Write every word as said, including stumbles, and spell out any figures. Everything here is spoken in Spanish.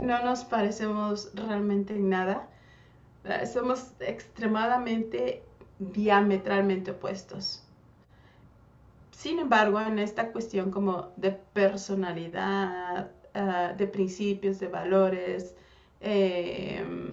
no nos parecemos realmente en nada. Somos extremadamente, diametralmente opuestos. Sin embargo, en esta cuestión como de personalidad, uh, de principios, de valores, eh,